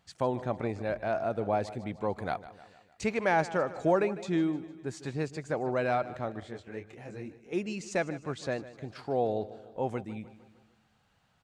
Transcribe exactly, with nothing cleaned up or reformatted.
phone companies and otherwise can be broken up. Ticketmaster, according to the statistics that were read out in Congress yesterday, has a eighty-seven percent control over the